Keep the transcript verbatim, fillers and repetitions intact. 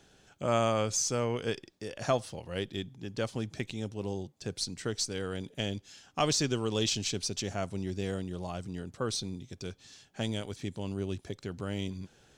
Uh, so it, it, helpful, right? It, it definitely picking up little tips and tricks there. And, and obviously the relationships that you have when you're there and you're live and you're in person, you get to hang out with people and really pick their brain.